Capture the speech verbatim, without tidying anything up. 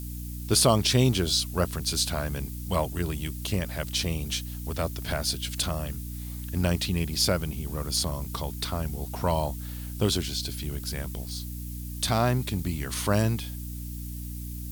The song Changes references time, and, well, really, you can't have change without the passage of time. In nineteen eighty-seven, he wrote a song called Time Will Crawl. Those are just a few examples. Time can be your friend,